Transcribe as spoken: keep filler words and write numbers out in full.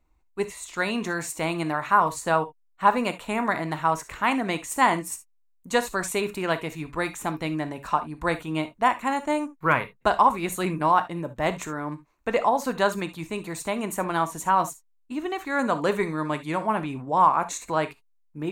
with strangers staying in their house. So having a camera in the house kind of makes sense just for safety. Like if you break something, then they caught you breaking it, that kind of thing. Right. But obviously not in the bedroom. But it also does make you think you're staying in someone else's house. Even if you're in the living room, like you don't want to be watched. Like maybe